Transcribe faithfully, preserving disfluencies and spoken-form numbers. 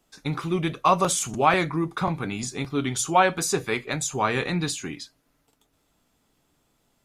included other Swire Group companies including Swire Pacific and Swire Industries.